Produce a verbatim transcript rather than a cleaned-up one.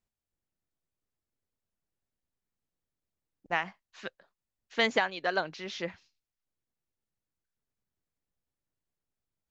来分分享你的冷知识。